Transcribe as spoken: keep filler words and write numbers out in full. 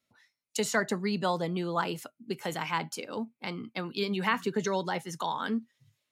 to start to rebuild a new life because I had to. And, and, and you have to, because your old life is gone.